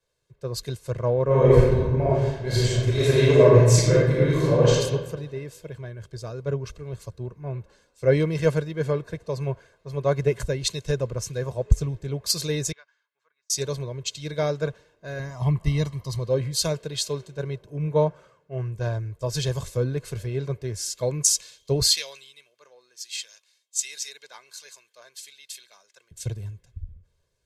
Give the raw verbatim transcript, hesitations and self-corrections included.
Das gilt für Raro. Es ist natürlich eine Idee, klar ist das Club für die D F R. Ich meine, ich bin selber ursprünglich von Thurmann und freue mich ja für die Bevölkerung, dass man, dass man da gedeckten Einschnitt hat, aber das sind einfach absolute Luxuslesungen. Ich sehe, dass man da mit Steuergeldern äh, hantiert und dass man da haushälterisch sollte damit umgehen. Und ähm, das ist einfach völlig verfehlt und das ganze Dossier an ihn im Oberwallis ist äh, sehr, sehr bedenklich und da haben viele Leute viel Geld damit verdient.